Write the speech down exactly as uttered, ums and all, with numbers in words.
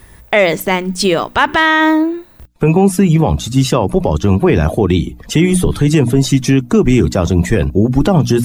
二三九八八。本公司以往之绩效不保证未来获利，且与所推荐分析之个别有价证券无不当之